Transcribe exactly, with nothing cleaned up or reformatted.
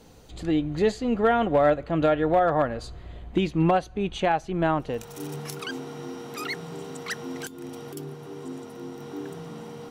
to the existing ground wire that comes out of your wire harness. These must be chassis mounted.